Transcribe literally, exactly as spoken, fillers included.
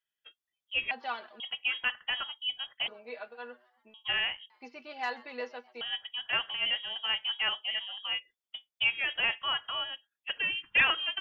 पहचान दूंगी अगर किसी की हेल्प भी ले सकती